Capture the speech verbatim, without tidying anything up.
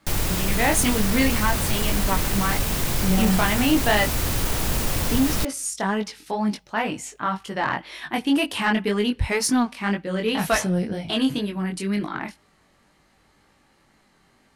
the universe. And it was really hard seeing it in black and white yeah. in front of me, but things just started to fall into place after that. I think accountability, personal accountability Absolutely. For anything you want to do in life